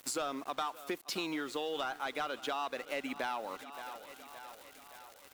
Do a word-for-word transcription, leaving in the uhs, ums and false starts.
was um, about fifteen years old, I, I got a job at Eddie Bauer.